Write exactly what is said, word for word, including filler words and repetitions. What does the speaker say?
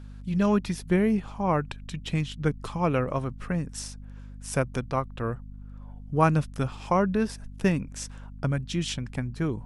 "You know it is very hard to change the color of a prince," said the doctor. "One of the hardest things a magician can do."